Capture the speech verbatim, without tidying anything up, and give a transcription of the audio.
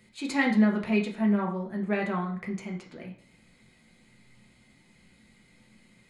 She turned another page of her novel and read on contentedly.